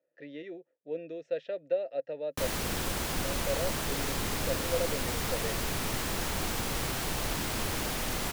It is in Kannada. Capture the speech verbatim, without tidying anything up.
ಕ್ರಿಯೆಯು ಒಂದು ಸಶಬ್ದ ಅಥವಾ ನಂತರ ಒಂದು ಕನ್ನಡದಲ್ಲಿರುತ್ತದೆ.